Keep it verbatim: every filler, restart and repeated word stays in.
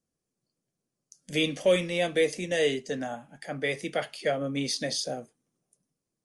Fi'n poeni am beth i wneud yna ac am beth i bacio am y mis nesaf.